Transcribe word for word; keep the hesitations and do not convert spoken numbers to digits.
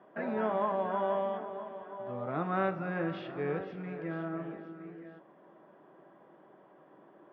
دارم از عشقت میگم